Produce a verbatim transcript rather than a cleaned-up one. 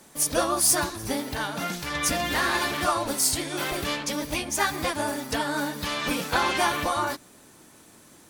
Let's blow something up. Tonight I'm going stupid, doing things I've never done. We all got one.